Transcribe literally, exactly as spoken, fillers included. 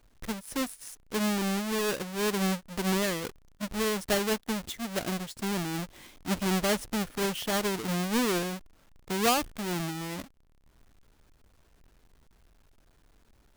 consists in the mere avoiding the merit, appeals directly to the understanding, and can thus be foreshadowed in rule, the loftier merit,